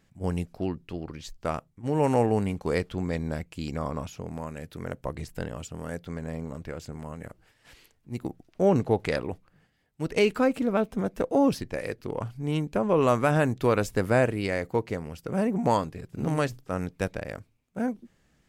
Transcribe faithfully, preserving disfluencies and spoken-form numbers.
monikulttuurista. Mulla on ollut niin kuin etu mennä Kiinaan asumaan, etu mennä Pakistanin asumaan, etu mennä Englantiin asumaan ja niin kuin on kokeillut. Mutta ei kaikille välttämättä ole sitä etua. Niin tavallaan vähän tuoda sitä väriä ja kokemusta, vähän niin kuin maantietä. No maistetaan nyt tätä ja vähän